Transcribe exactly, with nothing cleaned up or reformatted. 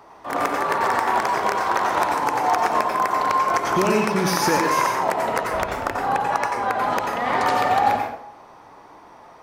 twenty-two six.